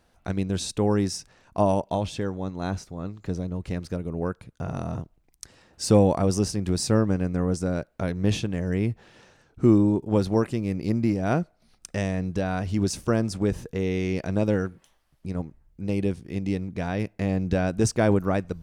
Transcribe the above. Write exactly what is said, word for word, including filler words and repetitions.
I mean, there's stories. I'll, I'll share one last one because I know Cam's got to go to work. Uh, so I was listening to a sermon, and there was a, a missionary who was working in India, and uh, he was friends with a another, you know, native Indian guy, and uh, this guy would ride the